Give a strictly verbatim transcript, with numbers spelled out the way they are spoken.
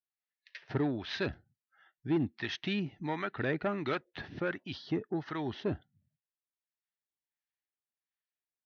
Frose. Vinterstid må me kle kan godt for ikkje å frose.